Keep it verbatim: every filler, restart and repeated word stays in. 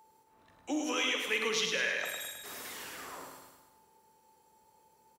Ouvrir frigogidaire.